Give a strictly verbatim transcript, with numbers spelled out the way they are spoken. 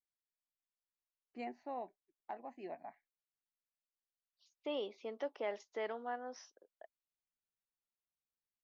Pienso algo así, ¿verdad? Sí, siento que al ser humanos